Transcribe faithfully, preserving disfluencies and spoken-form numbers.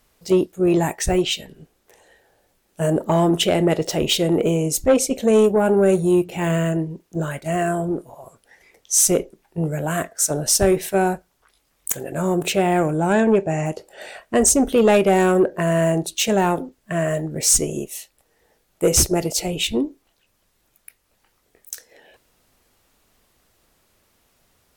deep relaxation. An armchair meditation is basically one where you can lie down or sit and relax on a sofa, in an armchair, or lie on your bed and simply lay down and chill out and receive this meditation.